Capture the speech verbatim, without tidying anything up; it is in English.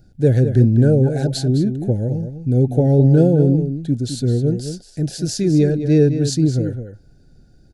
There had been no absolute quarrel, no quarrel known to the servants, and Cecilia did receive her.